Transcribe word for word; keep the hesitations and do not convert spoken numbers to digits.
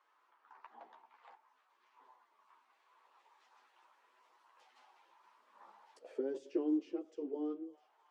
First John chapter one,